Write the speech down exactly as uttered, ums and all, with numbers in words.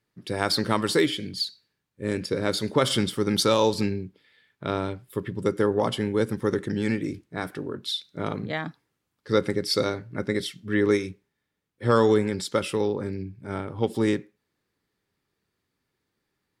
to have some conversations and to have some questions for themselves and uh, for people that they're watching with and for their community afterwards. Um, yeah. Because I think it's uh, I think it's really harrowing and special, and uh, hopefully it